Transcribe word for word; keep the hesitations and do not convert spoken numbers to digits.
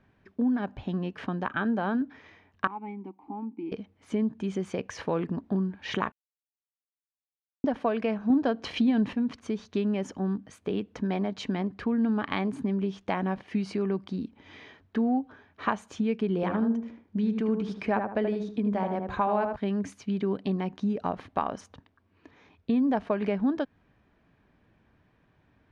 unabhängig von der anderen, aber in der Kombi sind diese sechs Folgen unschlagbar. In der Folge hundertvierundfünfzig ging es um State Management, Tool Nummer eins, nämlich deiner Physiologie. Du hast hier gelernt, ja, wie, wie du dich körperlich in deine Power bringst, wie du Energie aufbaust. In der Folge hundert